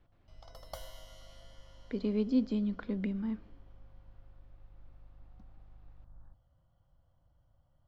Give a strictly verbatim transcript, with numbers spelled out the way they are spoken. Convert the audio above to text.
переведи денег любимой